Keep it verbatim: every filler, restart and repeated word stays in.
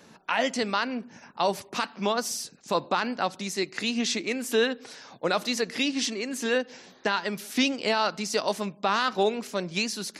alte Mann auf Patmos verbannt auf diese griechische Insel. Und auf dieser griechischen Insel, da empfing er diese Offenbarung von Jesus